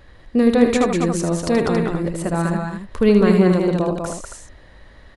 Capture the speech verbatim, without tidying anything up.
No, don't trouble yourself, don't open it, said I, putting my hand on the box.